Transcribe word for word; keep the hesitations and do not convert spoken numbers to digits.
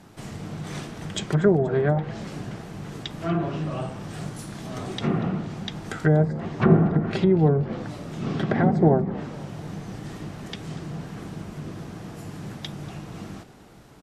这不是我的呀。Press the keyword, the password.